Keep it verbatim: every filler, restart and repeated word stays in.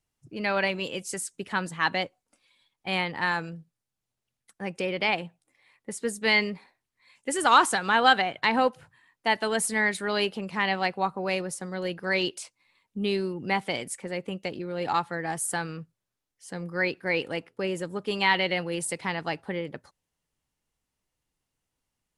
You know what I mean? It just becomes habit and um, like day to day. This has been, this is awesome. I love it. I hope that the listeners really can kind of like walk away with some really great new methods, because I think that you really offered us some some great, great like ways of looking at it and ways to kind of like put it into play.